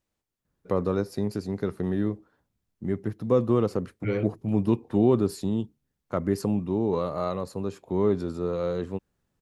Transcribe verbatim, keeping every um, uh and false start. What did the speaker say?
Pra adolescência, assim, cara, foi meio, meio perturbadora, sabe? Tipo, o É. corpo mudou todo, assim, cabeça mudou, a, a noção das coisas, as